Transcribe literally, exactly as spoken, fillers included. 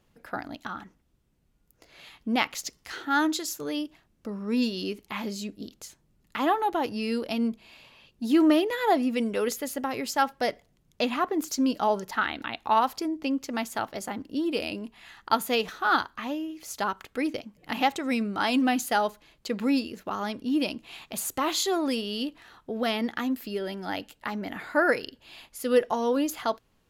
you're currently on. Next, consciously breathe as you eat. I don't know about you, and you may not have even noticed this about yourself, but it happens to me all the time. I often think to myself as I'm eating, I'll say, huh, I stopped breathing. I have to remind myself to breathe while I'm eating, especially when I'm feeling like I'm in a hurry. So it always helps